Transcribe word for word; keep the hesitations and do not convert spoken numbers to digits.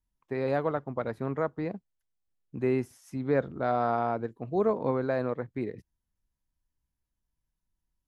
Te hago la comparación rápida de si ver la del Conjuro o ver la de No Respires.